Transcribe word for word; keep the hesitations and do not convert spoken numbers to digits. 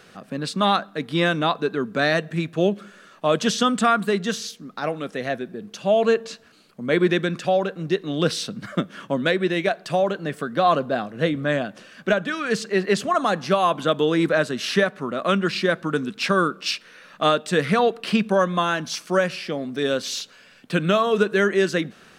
And it's not, again, not that they're bad people. Uh, just sometimes they just, I don't know if they haven't been taught it, or maybe they've been taught it and didn't listen. Or maybe they got taught it and they forgot about it. Amen. But I do, it's, it's one of my jobs, I believe, as a shepherd, an under-shepherd in the church, uh, to help keep our minds fresh on this, to know that there is a